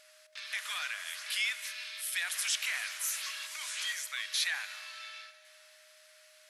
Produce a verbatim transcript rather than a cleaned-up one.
Agora, Kid versus Cat no Disney Channel.